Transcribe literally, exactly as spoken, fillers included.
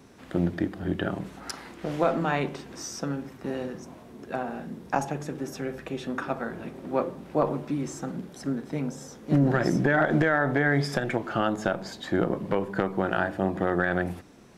from the people who don't. What might some of the uh, aspects of this certification cover? Like, what what would be some some of the things in this? Right. There are, there are very central concepts to both COCOA and iPhone programming.